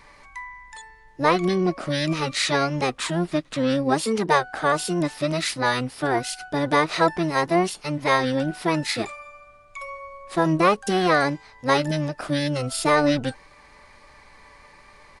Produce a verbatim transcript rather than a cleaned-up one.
Lightning McQueen had shown that true victory wasn't about crossing the finish line first, but about helping others and valuing friendship. From that day on, Lightning McQueen and Sally became